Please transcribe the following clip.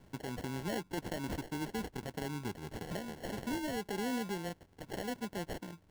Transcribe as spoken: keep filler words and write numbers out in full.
Никто не знает, кто сами счастливый случай, который они идут. Да? Это реально было абсолютно точно.